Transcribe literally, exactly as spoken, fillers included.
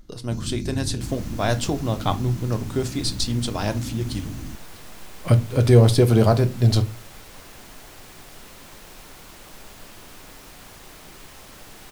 Så man kunne se, at den her telefon vejer to hundrede gram nu, men når du kører firs i timen, så vejer den fire kilo. Og, og det er også derfor, det er ret interessant.